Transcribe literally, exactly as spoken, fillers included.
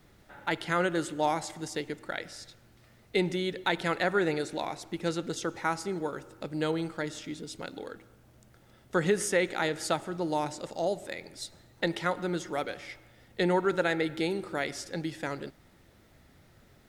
I count it as loss for the sake of Christ. Indeed, I count everything as loss because of the surpassing worth of knowing Christ Jesus my Lord. For his sake I have suffered the loss of all things and count them as rubbish, in order that I may gain Christ and be found in him,